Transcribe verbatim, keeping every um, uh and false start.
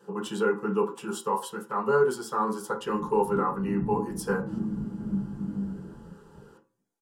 which is opened up just off Smithdown Road as it sounds. It's actually on Crawford Avenue, but it's a